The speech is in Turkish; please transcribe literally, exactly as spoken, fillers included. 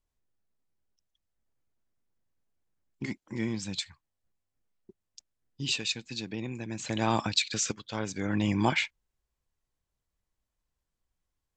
Gü- Gün Yüzeceğim. İyi şaşırtıcı. Benim de mesela açıkçası bu tarz bir örneğim var.